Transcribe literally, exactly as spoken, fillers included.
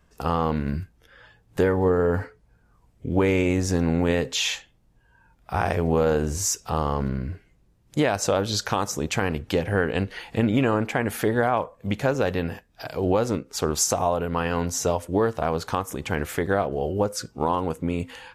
Um, there were ways in which I was, um, yeah, so I was just constantly trying to get her and, and, you know, and trying to figure out, because I didn't, I wasn't sort of solid in my own self-worth, I was constantly trying to figure out, well, what's wrong with me?